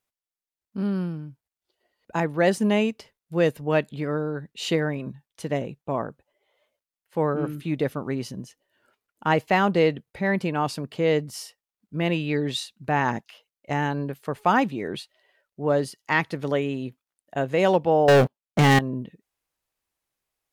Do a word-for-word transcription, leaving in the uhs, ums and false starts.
Mm. I resonate with what you're sharing today, Barb, for mm. a few different reasons. I founded Parenting Awesome Kids many years back, and for five years was actively available and